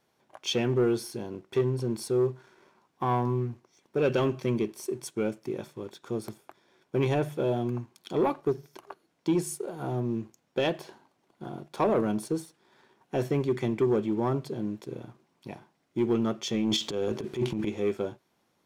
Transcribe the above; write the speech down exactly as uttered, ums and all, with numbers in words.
chambers and pins and so. Um, but I don't think it's it's worth the effort, because of when you have um, a lock with these um, bad uh, tolerances, I think you can do what you want, and uh, yeah, you will not change the, the picking behavior